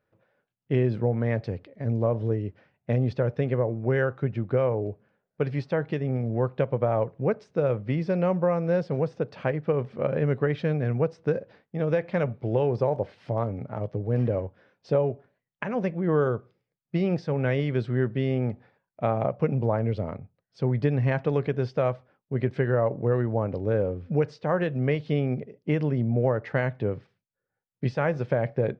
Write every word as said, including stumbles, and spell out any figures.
is romantic and lovely, and you start thinking about where could you go. But if you start getting worked up about what's the visa number on this and what's the type of uh, immigration and what's the, you know, that kind of blows all the fun out the window. So I don't think we were being so naive as we were being uh, putting blinders on. So we didn't have to look at this stuff. We could figure out where we wanted to live. What started making Italy more attractive, besides the fact that